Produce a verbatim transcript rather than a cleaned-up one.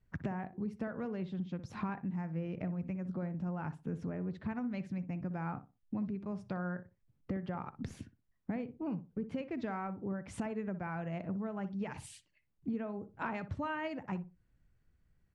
that we start relationships hot and heavy and we think it's going to last this way, which kind of makes me think about when people start their jobs, right? Hmm. We take a job, we're excited about it, and we're like, yes, you know, I applied, I